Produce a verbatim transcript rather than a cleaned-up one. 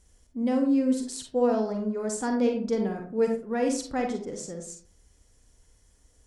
No use spoiling your Sunday dinner with race prejudices.